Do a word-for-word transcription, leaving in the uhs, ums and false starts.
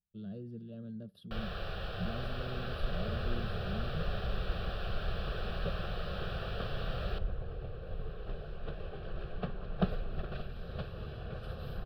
اللي عايز اللي يعمل نفسه اللي عايز اللي يعمل نفسه عربية.